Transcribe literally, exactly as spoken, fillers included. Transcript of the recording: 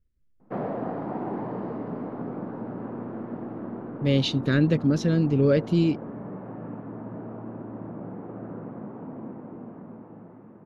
ماشي، انت عندك مثلا دلوقتي.